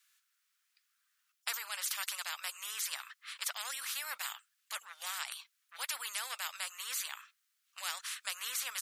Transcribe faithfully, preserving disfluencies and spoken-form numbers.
Everyone is talking about magnesium. It's all you hear about. But why? What do we know about magnesium? Well, magnesium is